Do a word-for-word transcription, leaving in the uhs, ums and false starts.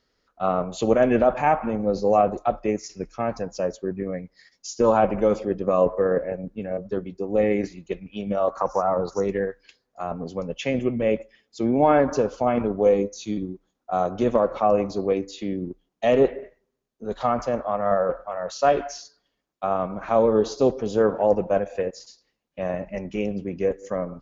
Um, so what ended up happening was a lot of the updates to the content sites we were doing still had to go through a developer, and you know there'd be delays. You'd get an email a couple hours later um, was when the change would make. So we wanted to find a way to uh, give our colleagues a way to edit the content on our on our sites, um, however, still preserve all the benefits and, and gains we get from